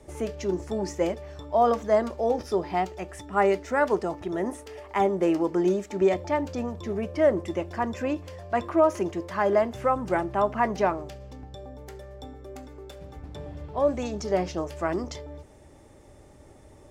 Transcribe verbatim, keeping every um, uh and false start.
Sik Chun Fu said all of them also have expired travel documents and they were believed to be attempting to return to their country by crossing to Thailand from Rantau Panjang. On the international front,